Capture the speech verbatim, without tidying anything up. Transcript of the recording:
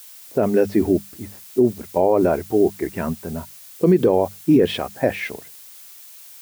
samlas ihop i storbalar på åkerkanterna som idag ersatt härsor.